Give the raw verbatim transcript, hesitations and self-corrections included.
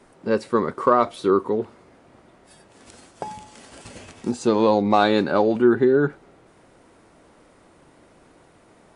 That's from a crop circle. It's a little Mayan elder here.